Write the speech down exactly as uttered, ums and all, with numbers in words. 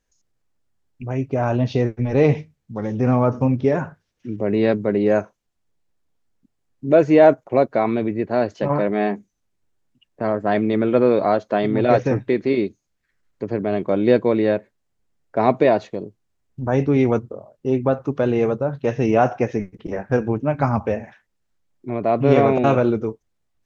भाई क्या हाल है शेर मेरे। बड़े दिनों बाद फोन किया। बढ़िया बढ़िया। बस यार थोड़ा काम में बिजी था, इस चक्कर और में थोड़ा टाइम नहीं मिल रहा था, तो आज टाइम वो मिला, आज कैसे। छुट्टी थी। तो फिर मैंने कॉल लिया कॉल यार। कहाँ पे आजकल? भाई तू ये बता, एक बात तू पहले ये बता कैसे याद कैसे किया फिर पूछना कहाँ पे है। मैं बता तो ये रहा बता हूँ। पहले तू।